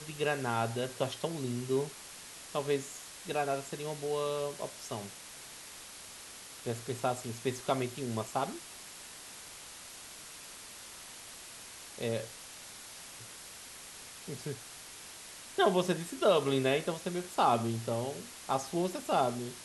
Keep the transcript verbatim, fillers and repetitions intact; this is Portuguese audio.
de Granada, que eu acho tão lindo. Talvez Granada seria uma boa opção. Se tivesse que pensar assim, especificamente em uma, sabe? É. Não, você disse Dublin, né? Então você meio que sabe. Então, a sua você sabe.